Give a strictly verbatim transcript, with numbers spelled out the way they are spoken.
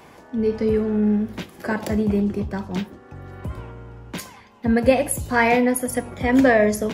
Dito yung karta d'identita ko. Na mag-expire na sa September. So,